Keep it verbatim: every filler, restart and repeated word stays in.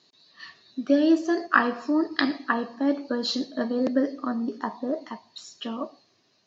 There is an iPhone and iPad version available on the Apple App Store.